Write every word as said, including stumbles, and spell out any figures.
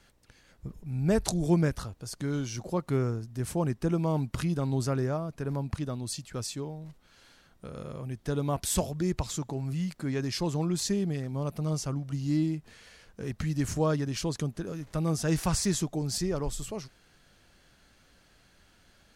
Mettre ou remettre, parce que je crois que des fois on est tellement pris dans nos aléas, tellement pris dans nos situations, euh, on est tellement absorbé par ce qu'on vit qu'il y a des choses, on le sait, mais, mais on a tendance à l'oublier. Et puis des fois il y a des choses qui ont tendance à effacer ce qu'on sait. Alors ce soir, je...